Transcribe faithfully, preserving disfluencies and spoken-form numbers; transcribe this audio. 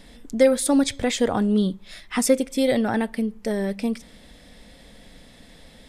there was so much pressure on me. حسيت كتير إنه أنا كنت كان